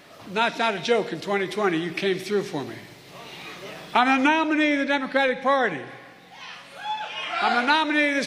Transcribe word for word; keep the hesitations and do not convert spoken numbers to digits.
Not, not a joke, in twenty twenty, you came through for me. I'm a nominee of the Democratic Party. I'm a nominee of this